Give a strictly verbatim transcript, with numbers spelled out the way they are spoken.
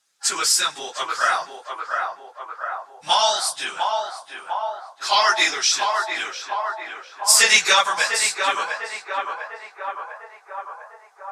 to assemble a crowd. Malls do it. Car dealerships do it. City governments do it.